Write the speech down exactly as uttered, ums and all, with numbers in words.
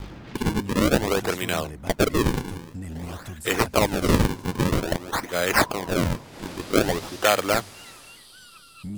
hemos determinado. Es esta música, es, podemos ejecutarla.